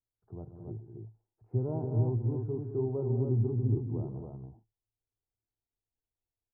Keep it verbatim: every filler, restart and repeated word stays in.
в квартире. Вчера я услышал, что у вас были другие планы.